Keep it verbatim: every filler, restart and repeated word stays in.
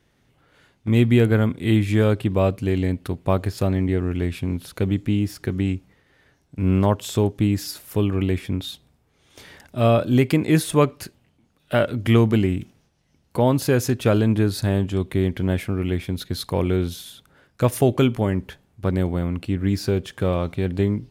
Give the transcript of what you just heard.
May be अगर हम Asia की बात ले लें तो पाकिस्तान इंडिया रिलेशंस, कभी पीस कभी नॉट सो पीसफुल रिलेशंस। लेकिन इस वक्त ग्लोबली uh, कौन से ऐसे चैलेंजेस हैं जो कि इंटरनेशनल रिलेशंस के स्कॉलर्स का फोकल पॉइंट बने हुए हैं उनकी रिसर्च का, कि